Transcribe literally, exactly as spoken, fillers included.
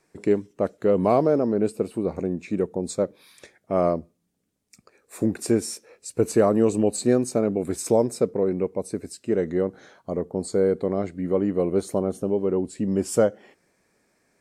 tak máme na ministerstvu zahraničí dokonce funkci speciálního zmocněnce nebo vyslance pro indopacifický region a dokonce je to náš bývalý velvyslanec nebo vedoucí mise